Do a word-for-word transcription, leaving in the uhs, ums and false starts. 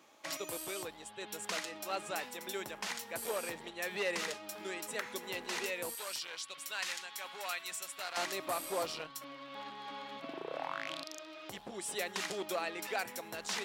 Чтобы было не стыдно смотреть в глаза тем людям, которые в меня верили, ну и тем, кто мне не верил тоже, чтоб знали, на кого они со стороны похожи. И пусть я не буду олигархом на джине,